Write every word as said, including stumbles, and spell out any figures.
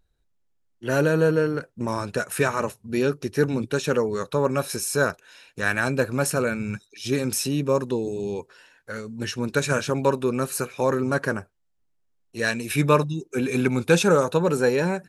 لا لا لا لا لا، ما هو انت في عربيات كتير منتشرة ويعتبر نفس السعر. يعني عندك مثلا جي ام سي برضو، آه، مش منتشر عشان برضو نفس الحوار المكنة. يعني في برضو ال- اللي منتشرة يعتبر زيها